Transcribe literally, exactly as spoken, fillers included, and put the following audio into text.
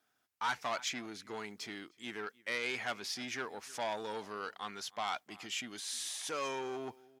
I thought she was going to either A, have a seizure or fall over on the spot because she was so